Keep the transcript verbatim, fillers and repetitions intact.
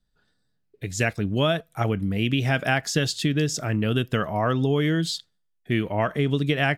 exactly what. I would maybe have access to this. I know that there are lawyers who are able to get